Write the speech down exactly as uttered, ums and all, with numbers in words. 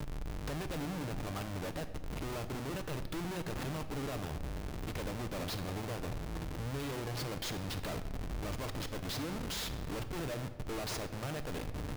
També tenim una flamant novetat, la primera tertúlia que fem al programa, i que degut a la seva durada no hi haurà selecció musical. Les vostres peticions les podrem la setmana que ve.